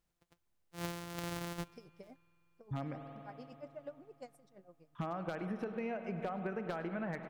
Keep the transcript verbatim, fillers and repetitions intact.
ठीक है, तो हाँ मैं गाड़ी लेकर चलोगे, कैसे चलोगे? हाँ गाड़ी से चलते हैं, या एक काम करते हैं गाड़ी में ना हेड